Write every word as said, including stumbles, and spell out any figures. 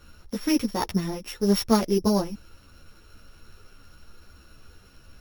The fruit of that marriage was a sprightly boy.